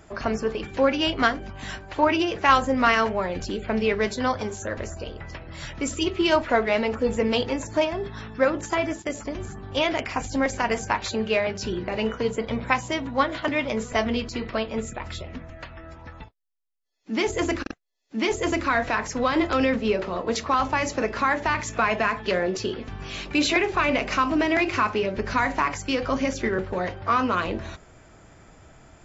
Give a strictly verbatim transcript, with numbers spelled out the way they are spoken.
Comes with a forty-eight month, forty-eight thousand mile warranty from the original in-service date. The C P O program includes a maintenance plan, roadside assistance, and a customer satisfaction guarantee that includes an impressive one hundred seventy-two point inspection. This is a This is a Carfax one-owner vehicle, which qualifies for the Carfax buyback guarantee. Be sure to find a complimentary copy of the Carfax Vehicle History Report online